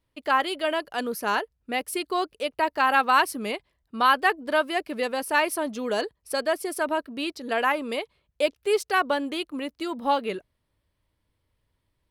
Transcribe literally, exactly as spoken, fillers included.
अधिकारीगणक अनुसार मेक्सिकोक एकटा कारावासमे मादक द्रव्यक व्यवसायसँ जुड़ल सदस्यसभक बीच लड़ाइमे एकतीसटा बन्दीक मृत्यु भऽ गेल।